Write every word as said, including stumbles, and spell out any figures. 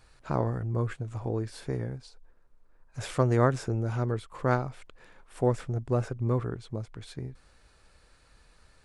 power and motion of the holy spheres. As from the artisan the hammer's craft, forth from the blessed motors must proceed.